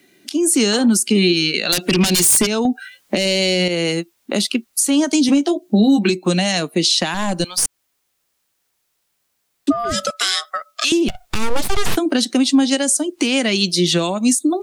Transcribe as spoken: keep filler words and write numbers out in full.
quinze anos que ela permaneceu, é, acho que sem atendimento ao público, né? Fechado, não sei. Muito tempo. E uma geração, praticamente uma geração inteira aí de jovens não